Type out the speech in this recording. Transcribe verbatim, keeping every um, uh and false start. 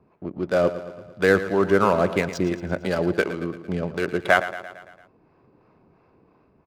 Without their floor general, I can't see it. You know, with it, you know, their their cap